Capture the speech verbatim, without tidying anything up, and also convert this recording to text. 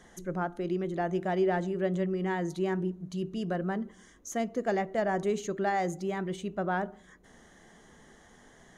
इस प्रभात फेरी में जिलाधिकारी राजीव रंजन मीणा, एसडीएम डीपी बर्मन, संयुक्त कलेक्टर राजेश शुक्ला, एसडीएम ऋषि पवार,